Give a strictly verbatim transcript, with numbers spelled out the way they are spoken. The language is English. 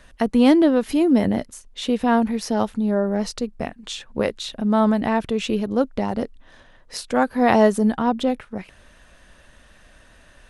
At the end of a few minutes, she found herself near a rustic bench, which, a moment after she had looked at it, struck her as an object reckoned.